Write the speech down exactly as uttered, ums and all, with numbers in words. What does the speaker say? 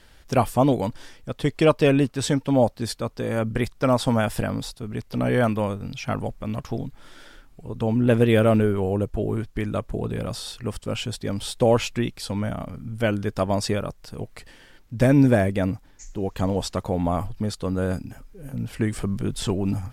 straffa någon. Jag tycker att det är lite symptomatiskt att det är britterna som är främst. För britterna är ju ändå en kärnvapennation. Och de levererar nu och håller på att utbilda på deras luftvärnssystem Starstreak som är väldigt avancerat. Och den vägen då kan åstadkomma åtminstone en flygförbudszon